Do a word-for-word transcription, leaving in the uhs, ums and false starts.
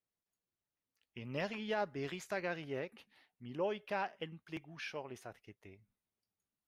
Energia berriztagarriek milioika enplegu sor lezakete.